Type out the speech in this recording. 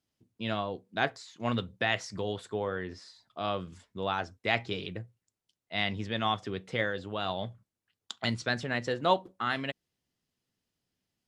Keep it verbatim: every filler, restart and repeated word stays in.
you know, that's one of the best goal scorers of the last decade. And he's been off to a tear as well. And Spencer Knight says, nope, I'm going to